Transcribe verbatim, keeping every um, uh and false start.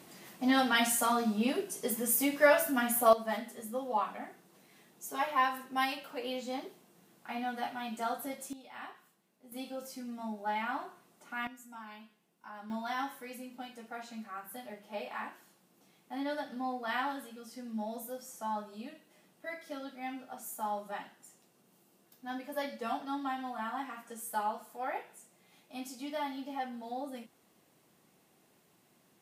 I know my solute is the sucrose, my solvent is the water. So I have my equation. I know that my delta T F is equal to molal times my uh, molal freezing point depression constant, or K F. And I know that molal is equal to moles of solute per kilogram of solvent. Now, because I don't know my molal, I have to solve for it. And to do that, I need to have moles. And